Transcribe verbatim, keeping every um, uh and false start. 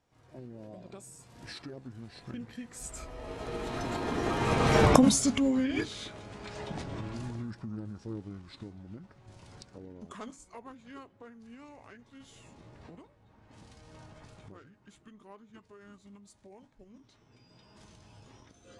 Wenn du das hinkriegst. Kommst du durch? Ich bin wieder an die Feuerwehr gestorben, Moment. Aber du kannst aber hier bei mir eigentlich, oder? Weil ich bin gerade hier bei so einem Spawnpunkt.